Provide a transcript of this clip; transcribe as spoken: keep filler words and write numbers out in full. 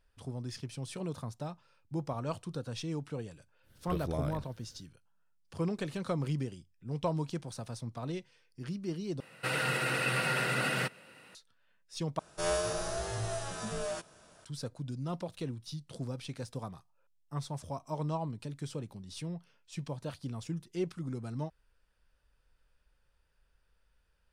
Trouve en description sur notre Insta, Beauparleur tout attaché et au pluriel. Fin de la promo intempestive. Prenons quelqu'un comme Ribéry. Longtemps moqué pour sa façon de parler, Ribéry est dans... Si on parle... Tous à coup de n'importe quel outil trouvable chez Castorama. Un sang-froid hors norme, quelles que soient les conditions, supporters qui l'insultent et plus globalement...